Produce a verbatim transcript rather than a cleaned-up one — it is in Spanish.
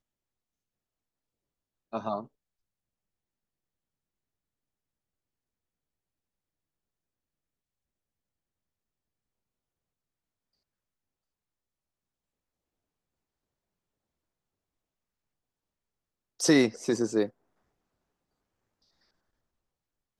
Ajá. Sí, sí, sí, sí.